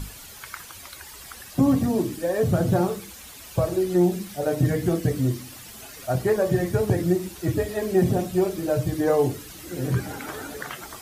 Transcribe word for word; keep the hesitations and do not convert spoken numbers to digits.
Toujours, il y a un sachant parmi nous à la direction technique. Parce que la direction technique était un échantillon de la C E D E A O.